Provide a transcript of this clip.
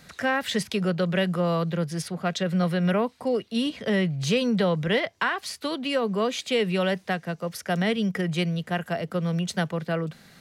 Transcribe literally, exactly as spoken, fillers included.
Wszystkiego dobrego, drodzy słuchacze, w nowym roku i y, dzień dobry. A w studio goście Wioletta Kakowska-Mering, dziennikarka ekonomiczna portalu